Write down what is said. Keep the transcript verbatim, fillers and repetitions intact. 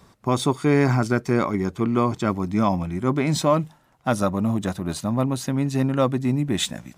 پاسخ حضرت آیت الله جوادی آملی را به این سوال از زبان حجت الاسلام و المسلمین زین العابدینی بشنوید.